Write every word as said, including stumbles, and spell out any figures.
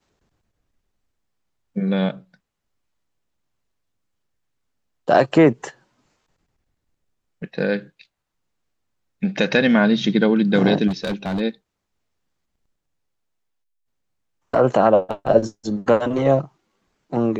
لا. تأكد. متأكد. انت تاني معلش كده قول الدوريات اللي سألت عليها. سألت على أسبانيا،